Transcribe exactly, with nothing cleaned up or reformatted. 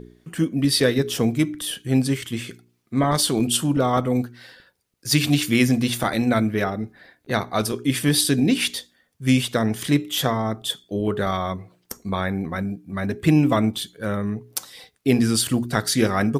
Typen, die es ja jetzt schon gibt, hinsichtlich Maße und Zuladung, sich nicht wesentlich verändern werden. Ja, also ich wüsste nicht, wie ich dann Flipchart oder mein, mein, meine Pinnwand ähm, in dieses Flugtaxi reinbekomme.